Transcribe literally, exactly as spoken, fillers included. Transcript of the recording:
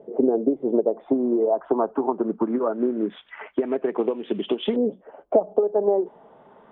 συναντήσεις μεταξύ αξιωματούχων του Υπουργείου Αμήνης για μέτρα οικοδόμησης εμπιστοσύνης, και αυτό ήταν